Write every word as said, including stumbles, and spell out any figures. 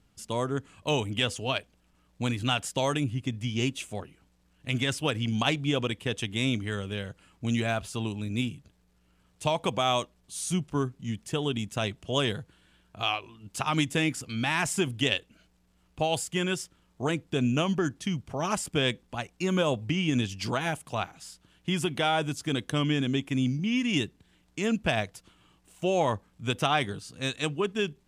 starter. Oh, and guess what? When he's not starting, he could D H for you. And guess what? He might be able to catch a game here or there when you absolutely need. Talk about super utility type player. Uh, Tommy Tanks, massive get. Paul Skenes ranked the number two prospect by M L B in his draft class. He's a guy that's going to come in and make an immediate impact for the Tigers. And, and what did